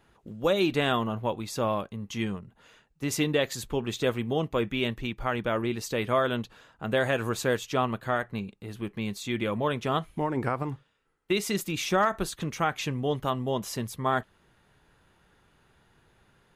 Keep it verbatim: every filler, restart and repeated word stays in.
way down on what we saw in June. This index is published every month by B N P Paribas Real Estate Ireland, and their head of research, John McCartney, is with me in studio. Morning, John. Morning, Gavin. This is the sharpest contraction month on month since March.